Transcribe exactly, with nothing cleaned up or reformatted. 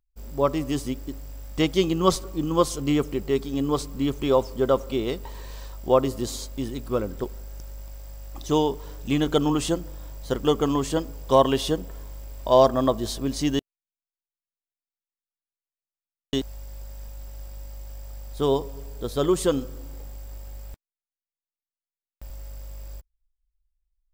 what is this? Taking inverse inverse D F T, taking inverse D F T of Z of k, what is this is equivalent to? So linear convolution, circular convolution, correlation, or none of this. We'll see the. So the solution